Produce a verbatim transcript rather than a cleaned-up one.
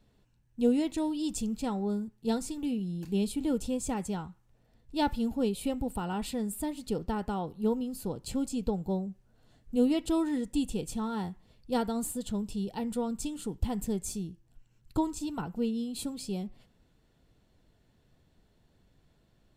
纽约州疫情降温，阳性率已连续六天下降。亚平会宣布法拉盛三十九大道游民所秋季动工。纽约周日地铁枪案，亚当斯重提安装金属探测器，攻击马桂英凶嫌。